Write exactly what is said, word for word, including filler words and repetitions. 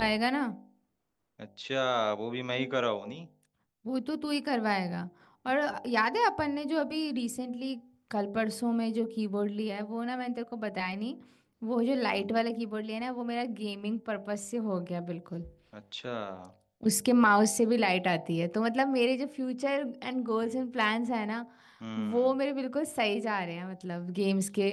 आएगा ना। अच्छा, वो भी मैं ही कर रहा हूँ नहीं। वो तो तू ही करवाएगा। और याद है अपन ने जो अभी रिसेंटली कल परसों में जो कीबोर्ड लिया है वो ना मैंने तेरे को बताया नहीं। वो जो लाइट वाला कीबोर्ड लिया है ना वो मेरा गेमिंग पर्पस से हो गया बिल्कुल। अच्छा। उसके माउस से भी लाइट आती है तो मतलब मेरे जो future and goals and plans है ना वो हम्म। मेरे बिल्कुल सही जा रहे हैं मतलब गेम्स के